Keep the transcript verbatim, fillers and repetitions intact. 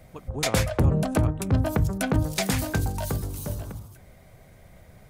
What would I have done without you?